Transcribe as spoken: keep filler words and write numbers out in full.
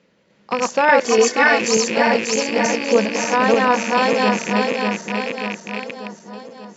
Authorities have